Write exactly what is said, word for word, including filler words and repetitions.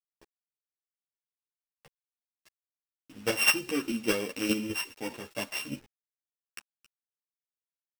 The superego aims for perfection.